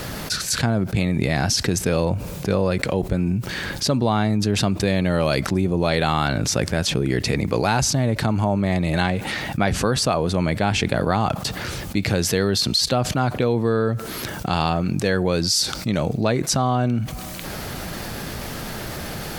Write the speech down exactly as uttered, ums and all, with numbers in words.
it's kind of a pain in the ass because they'll they'll like open some blinds or something or like leave a light on. It's like that's really irritating. But last night I come home, man, and I my first thought was, oh my gosh, I got robbed, because there was some stuff knocked over. Um, there was, you know, lights on.